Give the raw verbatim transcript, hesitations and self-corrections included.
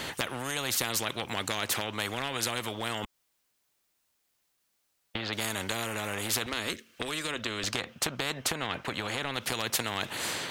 That really sounds like what my guy told me when I was overwhelmed. Again and da da da da. He said, mate, all you got to do is get to bed tonight. Put your head on the pillow tonight.